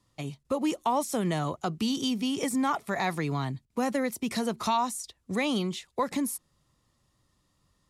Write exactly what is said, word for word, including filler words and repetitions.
But we also know a B E V is not for everyone, whether it's because of cost, range, or cons-